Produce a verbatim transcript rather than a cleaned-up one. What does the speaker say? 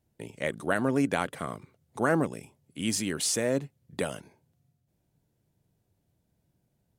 at Grammarly dot com. Grammarly. Easier said, done.